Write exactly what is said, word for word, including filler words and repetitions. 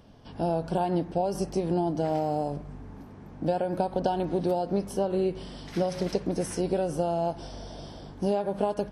krajnje pozitivno, da verujem kako dani budu odmicali, dosta utakmica se igra za jako kratak